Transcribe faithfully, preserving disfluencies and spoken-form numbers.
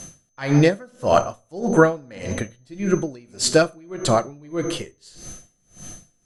I never thought a full-grown man could continue to believe the stuff we were taught when we were kids.